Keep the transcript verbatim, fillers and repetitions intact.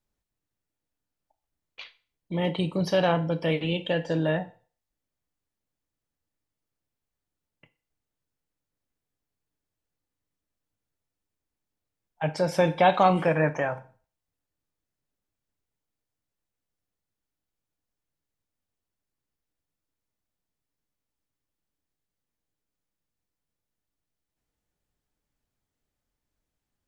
मैं ठीक हूँ सर। आप बताइए क्या चल रहा है। अच्छा सर, क्या काम कर रहे थे आप।